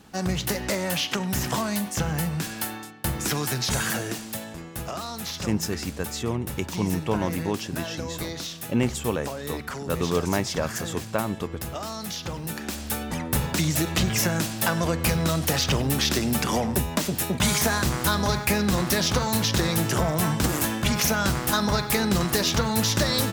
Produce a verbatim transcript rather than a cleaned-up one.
Er möchte erst uns Freund sein. So sind Stachel. Senza esitazioni e con un tono di voce deciso. È nel suo letto, da dove ormai si alza soltanto per... Diese Piekser am Rücken und der Stunk stinkt rum. Piekser am Rücken und der Stunk stinkt rum. Piekser am Rücken und der Stunk stinkt.